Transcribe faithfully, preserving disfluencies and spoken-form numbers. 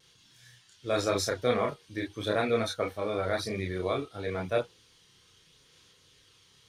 Les del sector nord disposaran d'un escalfador de gas individual alimentat